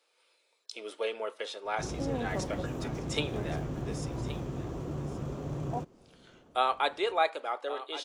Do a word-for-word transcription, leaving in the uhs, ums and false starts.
He was way more efficient last season, and I expect him to continue that this season. Uh, I did like about there were uh, issues